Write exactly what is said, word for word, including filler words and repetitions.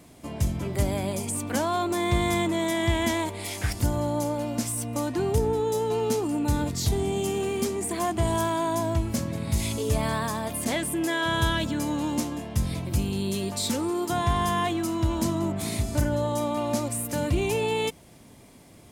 Десь про мене хтось подумав чи згадав, я це знаю, відчуваю.